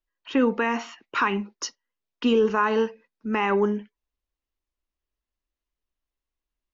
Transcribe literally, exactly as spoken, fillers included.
rhywbeth, paent, gulddail, mewn.